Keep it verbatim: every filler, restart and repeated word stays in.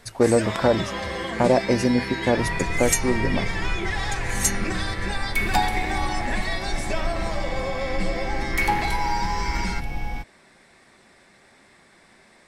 escuelas locales para escenificar espectáculos de magia.